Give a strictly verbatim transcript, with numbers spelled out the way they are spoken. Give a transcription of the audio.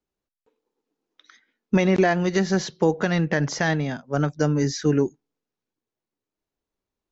Many languages are spoken in Tanzania; one of them is Zulu.